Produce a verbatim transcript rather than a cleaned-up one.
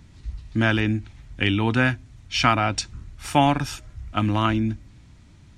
melyn, aelodau, siarad, ffordd, ymlaen.